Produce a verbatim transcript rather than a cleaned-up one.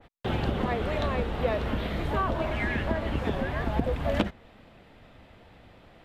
Alright, wait, I, yeah. We saw it when